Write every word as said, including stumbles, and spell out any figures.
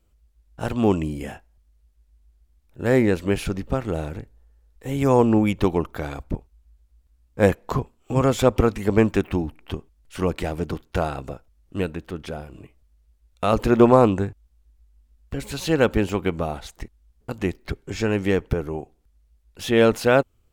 Armonia. Lei ha smesso di parlare e io ho annuito col capo. Ecco, ora sa praticamente tutto sulla chiave d'ottava, mi ha detto Gianni. Altre domande? Per stasera penso che basti, ha detto Geneviève Perrault. Si è alzata